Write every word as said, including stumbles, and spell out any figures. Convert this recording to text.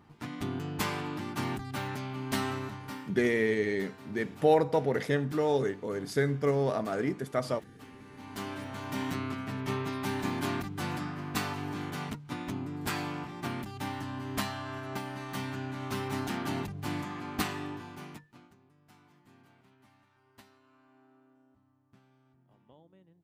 De, de Porto, por ejemplo, o, de, o del centro a Madrid, estás a...